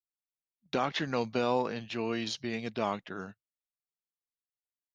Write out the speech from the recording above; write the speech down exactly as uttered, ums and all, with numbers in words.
Doctor Nobel enjoys being a doctor.